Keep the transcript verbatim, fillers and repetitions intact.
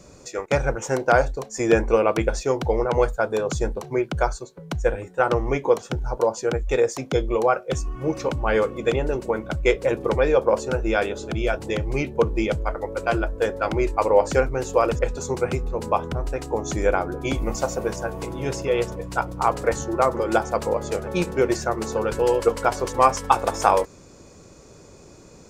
¿Qué representa esto? Si dentro de la aplicación con una muestra de doscientos mil casos se registraron mil cuatrocientas aprobaciones, quiere decir que el global es mucho mayor, y teniendo en cuenta que el promedio de aprobaciones diarios sería de mil por día para completar las treinta mil aprobaciones mensuales, esto es un registro bastante considerable y nos hace pensar que U S C I S está apresurando las aprobaciones y priorizando sobre todo los casos más atrasados.